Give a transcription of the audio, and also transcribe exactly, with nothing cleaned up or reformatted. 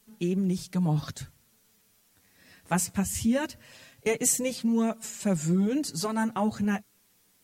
eben nicht gemocht. Was passiert? Er ist nicht nur verwöhnt, sondern auch naiv.